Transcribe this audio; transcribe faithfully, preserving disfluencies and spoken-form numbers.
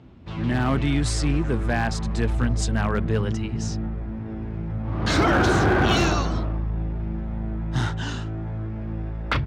Now do you see the vast difference in our abilities? Curse you!